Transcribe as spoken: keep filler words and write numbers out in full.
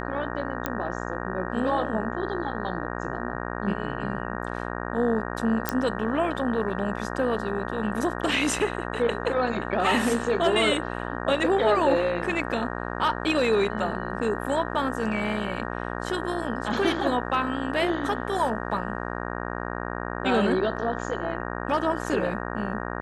그럴 때는 좀 맛있어. 근데 그거 음. 건포도만 막 먹진 않아. 음. 음. 어, 정, 진짜 놀라울 정도로 너무 비슷해가지고 좀 무섭다 이제. 그, 그러니까 이제 뭘 아니 아니 어떻게 해야 호불호. 돼. 그니까 아 이거 이거 있다. 음. 그 붕어빵 중에 슈붕 슈크림 붕어빵 대 팥붕어빵. 나는 이거는 이것도 확실해. 나도 확실해. 확실해. 응.